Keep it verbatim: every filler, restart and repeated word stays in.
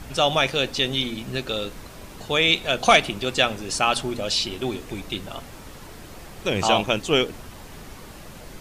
照麦克建议，那个灰呃快艇就这样子杀出一条血路也不一定啊。那你想想看，最